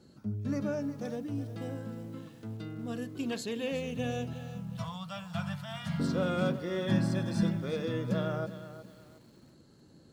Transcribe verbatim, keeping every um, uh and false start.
Levanta la vista, Martín acelera toda la defensa que se desespera.